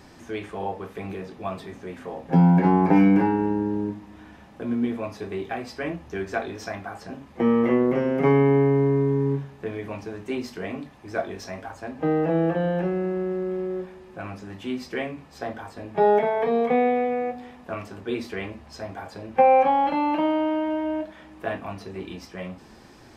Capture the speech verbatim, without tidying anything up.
three four with fingers one two three four. Then we move on to the A string, do exactly the same pattern. Then move on to the D string, exactly the same pattern. Then onto the G string, same pattern. Then onto the B string, same pattern. Then onto the E string.